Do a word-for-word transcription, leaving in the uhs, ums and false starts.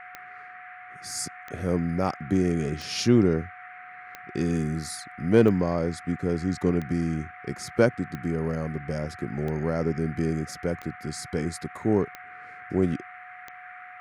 him not being a shooter is minimized because he's going to be expected to be around the basket more rather than being expected to space the court when you